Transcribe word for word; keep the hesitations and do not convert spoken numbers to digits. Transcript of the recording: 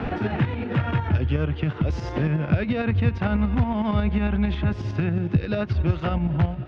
اگر که خسته، اگر که تنها، اگر نشسته دلت به غم ها،